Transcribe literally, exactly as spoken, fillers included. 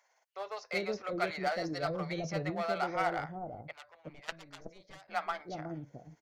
todos ellos localidades de la provincia de Guadalajara, en la comunidad de Castilla-La Mancha.